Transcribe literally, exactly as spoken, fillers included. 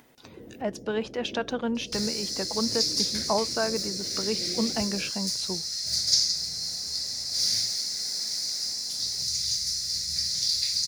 Als Berichterstatterin stimme ich der grundsätzlichen Aussage dieses Berichts uneingeschränkt zu.